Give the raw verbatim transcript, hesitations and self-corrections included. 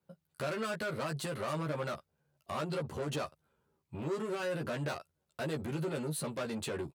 కరనాట రాజ్య రామరమణ, ఆంధ్రభోజ, మూరురాయర గండ అనే బిరుదులను సంపాదించాడు.